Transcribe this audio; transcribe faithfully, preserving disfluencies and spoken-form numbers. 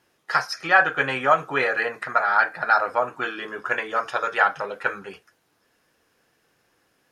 Casgliad o ganeuon gwerin Cymraeg gan Arfon Gwilym yw Caneuon Traddodiadol y Cymry.